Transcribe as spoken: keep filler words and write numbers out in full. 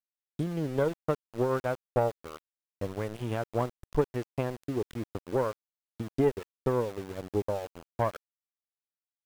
He knew no such word as falter, and when he had once put his hand to a piece of work, he did it thoroughly and with all his heart.